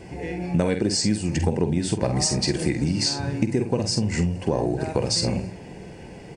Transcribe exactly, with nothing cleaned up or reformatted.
Não é preciso de compromisso para me sentir feliz e ter o coração junto a outro coração.